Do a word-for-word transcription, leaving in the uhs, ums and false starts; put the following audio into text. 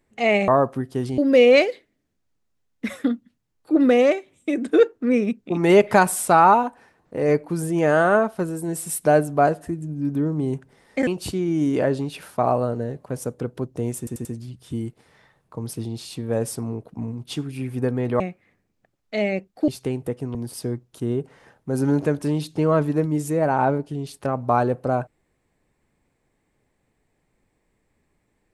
É Pior porque a gente comer, comer e dormir. comer, caçar, é, cozinhar, fazer as necessidades básicas e de dormir. A gente, a gente fala, né, com essa prepotência de que como se a gente tivesse um, um tipo de vida melhor. É, A cu- gente tem tecnologia, não sei o quê, mas ao mesmo tempo a gente tem uma vida miserável que a gente trabalha pra